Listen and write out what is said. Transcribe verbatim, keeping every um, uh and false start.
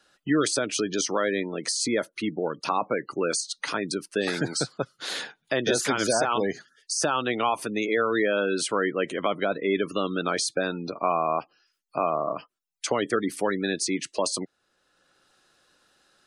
you're essentially just writing like C F P board topic list kinds of things and just kind exactly. of sound, sounding off in the areas, right? Like if I've got eight of them and I spend uh, uh, twenty, thirty, forty minutes each plus some